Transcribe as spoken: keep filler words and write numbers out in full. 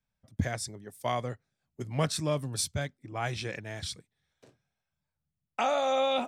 the passing of your father. With much love and respect, Elijah and Ashley. Uh,